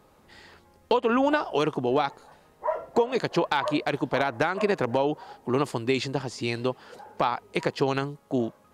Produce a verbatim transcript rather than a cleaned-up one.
Outro Luna, o recupowak, con el cacho aquí a recuperar danke de trabajo que Luna Foundation está haciendo para el cachonan que